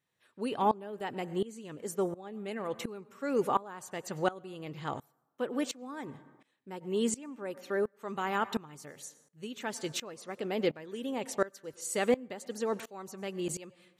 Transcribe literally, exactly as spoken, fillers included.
We all know that magnesium is the one mineral to improve all aspects of well-being and health. But which one? Magnesium Breakthrough from Bioptimizers, the trusted choice recommended by leading experts with seven best-absorbed forms of magnesium